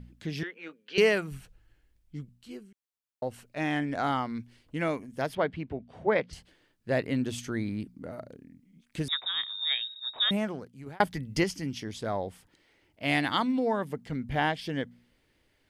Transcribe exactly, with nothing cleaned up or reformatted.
because you you give you give yourself, and um, you know that's why people quit that industry because uh, you can't handle it. You have to distance yourself, and I'm more of a compassionate